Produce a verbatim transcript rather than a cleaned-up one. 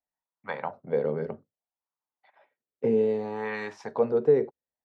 Vero, vero, vero. Ehm, secondo te